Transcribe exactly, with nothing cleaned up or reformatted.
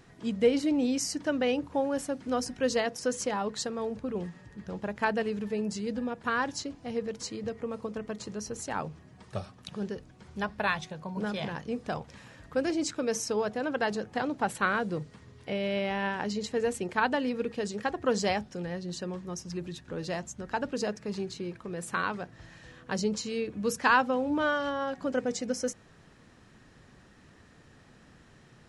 E desde o início também com esse nosso projeto social que chama Um por Um. Então, para cada livro vendido, uma parte é revertida para uma contrapartida social. Tá. Quando... Na prática, como na que pra... é? Então, quando a gente começou, até na verdade, até ano passado, é, a gente fazia assim, cada livro que a gente, cada projeto, né, a gente chama os nossos livros de projetos, então, cada projeto que a gente começava, a gente buscava uma contrapartida social.